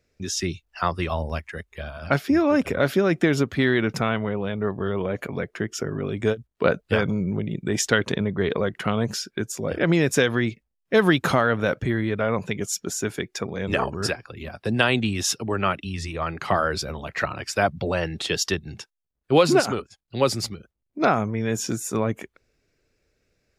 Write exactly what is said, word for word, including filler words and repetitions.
to see how the all electric. Uh, I feel like I feel like there's a period of time where Land Rover like electrics are really good, but yeah. then when you, they start to integrate electronics, it's like I mean, it's every every car of that period. I don't think it's specific to Land no, Rover. Exactly. Yeah, the nineties were not easy on cars and electronics. That blend just didn't. It wasn't no. smooth. It wasn't smooth. No, I mean it's it's like